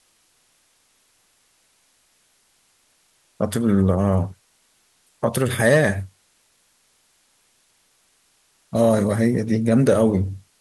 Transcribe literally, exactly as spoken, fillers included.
قطر ال اه قطر الحياة. اه، ايوه، هي دي جامدة قوي.